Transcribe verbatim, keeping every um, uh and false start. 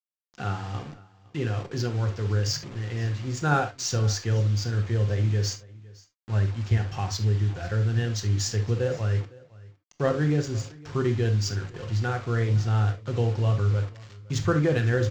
um, you know, isn't worth the risk. And he's not so skilled in center field that you just, like, you can't possibly do better than him, so you stick with it. Like, Rodriguez is pretty good in center field. He's not great. He's not a Gold Glover, but he's pretty good. And there's